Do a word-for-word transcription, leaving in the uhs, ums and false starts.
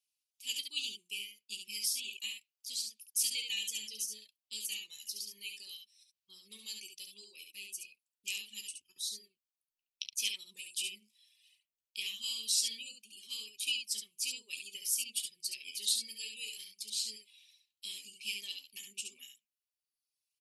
他这部影片影片是以爱就是世界大战就是二战嘛，就是那个呃诺曼底登陆为背景，然后他主要是讲了美军然后深入敌后去拯救唯一的幸存者，也就是那个瑞恩，就是呃影片的男主嘛。